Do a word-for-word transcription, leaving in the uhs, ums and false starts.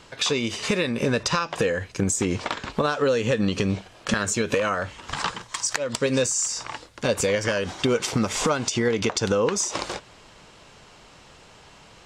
actually hidden in the top there, you can see. Well, not really hidden, you can kind of see what they are. Just gotta bring this, that's it, I guess I gotta do it from the front here to get to those.